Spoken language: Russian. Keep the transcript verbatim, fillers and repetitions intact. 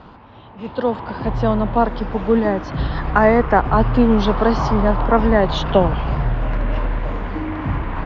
Ветровка хотела на парке погулять, а это, а ты уже просили отправлять, что?